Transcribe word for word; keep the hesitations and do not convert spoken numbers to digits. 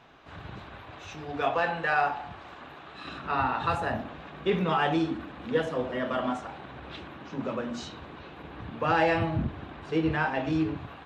shugaban da Hassan ibn Ali ya sauka ya bar masa shugabanci bayan Sayyidina Ali